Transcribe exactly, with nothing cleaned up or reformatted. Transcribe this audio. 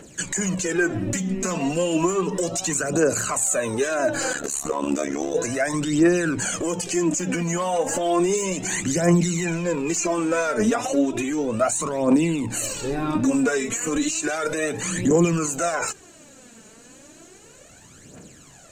Kun kelib bitta mo'min o'tkazadi hassanga. Islomda yo'q yangi yil, o'tkinchi dunyo foniy. Yangi yilni nishonlar yahudi yu nasroniy. Bunday kufr ishlar deb yo'limizda